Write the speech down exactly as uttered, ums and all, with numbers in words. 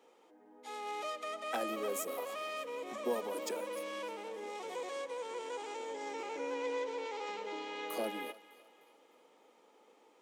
علیرضا باباجانی کاری